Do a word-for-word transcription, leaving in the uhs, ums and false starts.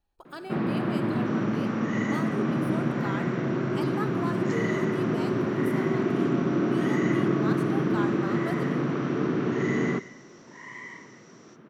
અને pay method માટે મારું ડીફોલ્ટ કાર્ડ એલ્લાક્વાઈ દેહાતી બેંક વિઝામાંથી પીએનબી માસ્ટરકાર્ડમાં બદલો.